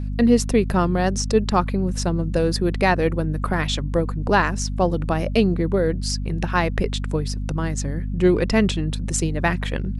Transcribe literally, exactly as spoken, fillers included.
and his three comrades stood talking with some of those who had gathered when the crash of broken glass, followed by angry words in the high-pitched voice of the miser, drew attention to the scene of action.